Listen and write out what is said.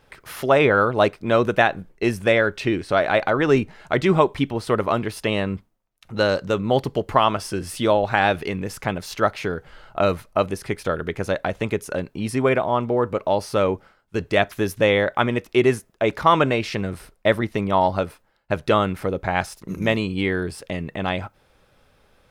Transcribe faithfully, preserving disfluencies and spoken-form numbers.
flair, like know that that is there too. So I, I really, I do hope people sort of understand the the multiple promises y'all have in this kind of structure of of this Kickstarter, because I, I think it's an easy way to onboard, but also the depth is there. I mean, it it is a combination of everything y'all have have done for the past many years, and and I